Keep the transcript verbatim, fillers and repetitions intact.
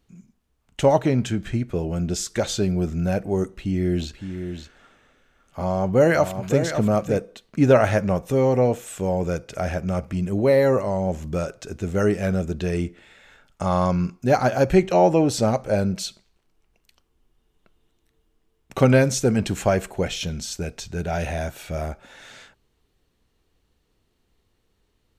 talking to people, when discussing with network peers, peers uh, very often uh, things very come often up that either I had not thought of or that I had not been aware of, but at the very end of the day, um, yeah, I, I picked all those up and condensed them into five questions that, that I have uh,